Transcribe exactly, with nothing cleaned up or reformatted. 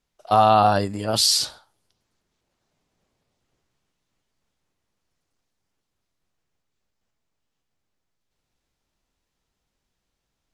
Ay, Dios.